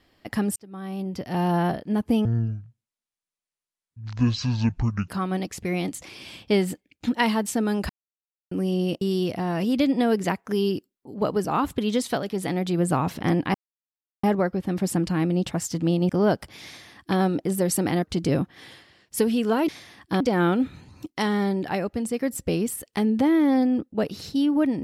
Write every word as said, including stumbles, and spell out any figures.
that comes to mind. Uh, nothing. This is a pretty common experience. Is I had someone he uh, he didn't know exactly what was off, but he just felt like his energy was off, and I had worked with him for some time, and he trusted me, and he said, look, um, is there some energy to do? So he lied um, down, and I opened sacred space, and then what he wouldn't